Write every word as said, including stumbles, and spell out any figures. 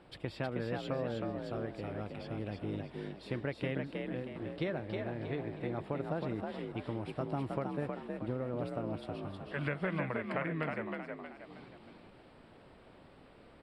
Es que se hable de eso, él sabe que va a seguir aquí siempre que él, él quiera, que, que tenga fuerzas y, y como está tan fuerte, yo creo que va a estar muchos años. El tercer nombre, Karim Benzema.